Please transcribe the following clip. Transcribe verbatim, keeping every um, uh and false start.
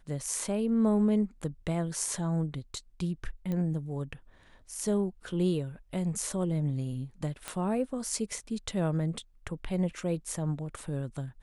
The same moment the bell sounded deep in the wood, so clear and solemnly that five or six determined to penetrate somewhat further.